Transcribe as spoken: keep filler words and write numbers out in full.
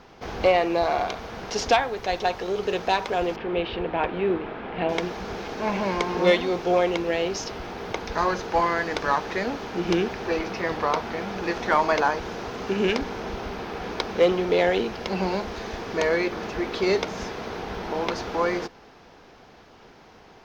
And uh, to start with, I'd like a little bit of background information about you, Helen. Mm-hmm. Where you were born and raised. I was born in Brockton, mm-hmm. raised here in Brockton, lived here all my life. Mm-hmm. Then you married? Mm-hmm. Married with three kids, oldest boys.